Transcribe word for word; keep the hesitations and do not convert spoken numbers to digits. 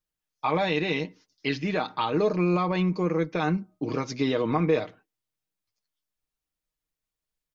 Hala ere, ez dira alor labainkorretan urrats gehiago eman behar.